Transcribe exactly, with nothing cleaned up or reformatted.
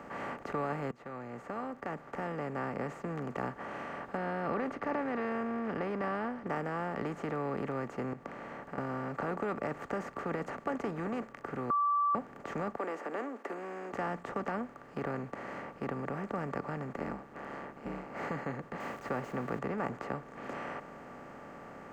좋아해줘에서 까탈레나였습니다. 어, 오렌지 카라멜은 레이나, 나나, 리지로 이루어진 어, 걸그룹 애프터스쿨의 첫 번째 유닛 그룹, 중화권에서는 등자초당 이런 이름으로 활동한다고 하는데요. 예. 좋아하시는 분들이 많죠.